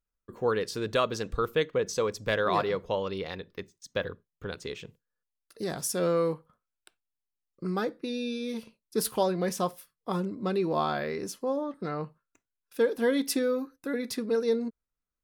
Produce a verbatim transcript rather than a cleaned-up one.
record it. So the dub isn't perfect, but it's, so it's better yeah. audio quality and it, it's better pronunciation. Yeah, so might be disqualifying myself on money wise. Well, no, thirty-two million